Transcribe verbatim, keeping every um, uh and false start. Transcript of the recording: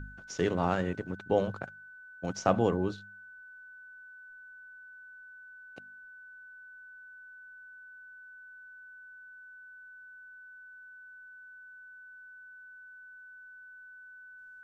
Sei lá, ele é muito bom, cara. Muito saboroso.